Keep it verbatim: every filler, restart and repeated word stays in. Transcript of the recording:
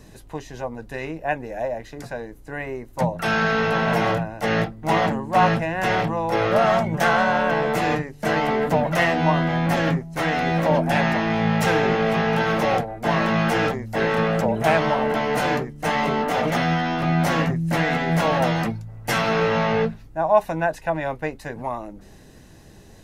just pushes on the D and the A actually. So three, four. Uh, wanna rock and roll all night. Two, three, four, and one, two, three, four, and one, two, four, one, two, three, four, and one, two, three, four, two, three, four. Now often that's coming on beat two. One.